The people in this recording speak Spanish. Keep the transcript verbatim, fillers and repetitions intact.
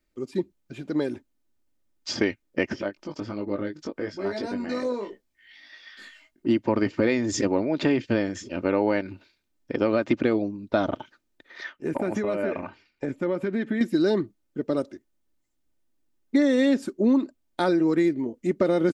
Pero sí, H T M L. Sí, exacto, estás en lo correcto, es Voy H T M L. ganando. Y por diferencia, por mucha diferencia, pero bueno, te toca a ti preguntar. Esta Vamos sí a va a ser, ver. esta va a ser difícil, ¿eh? Prepárate. ¿Qué es un algoritmo? Y para